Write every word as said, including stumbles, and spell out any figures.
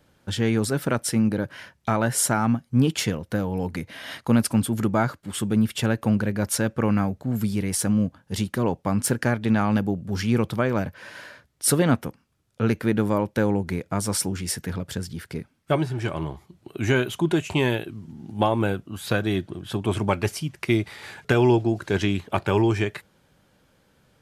že Josef Ratzinger ale sám ničil teology. Koneckonců v dobách působení v čele Kongregace pro nauku víry se mu říkalo pancerkardinál nebo boží Rottweiler. Co vy na to? Likvidoval teologii a zaslouží si tyhle přezdívky? Já myslím, že ano. Že skutečně máme sérii, jsou to zhruba desítky teologů, kteří a teoložek,